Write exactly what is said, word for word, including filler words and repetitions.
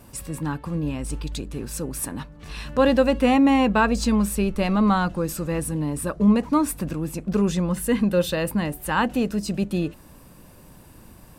ste znakovni jezik i čitaju sa usana. Pored ove teme, bavit ćemo se i temama koje su vezane za umetnost. Druži, družimo se do šesnaest sati i tu će biti